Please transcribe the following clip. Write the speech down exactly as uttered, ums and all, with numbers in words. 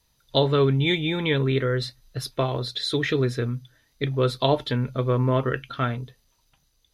Although new union leaders espoused socialism, it was often of a moderate kind.